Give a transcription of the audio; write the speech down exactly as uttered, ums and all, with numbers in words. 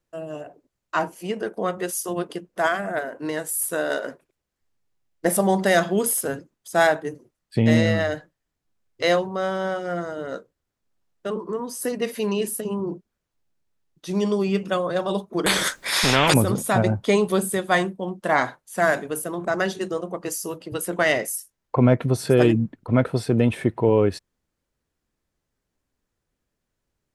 a vida com a pessoa que tá nessa, nessa montanha russa, sabe? Sim, É, é uma. Eu eu não sei definir sem diminuir para. É uma loucura. não, Você mas não sabe é, quem você vai encontrar, sabe? Você não tá mais lidando com a pessoa que você conhece. como é que Você tá você, li- como é que você identificou esse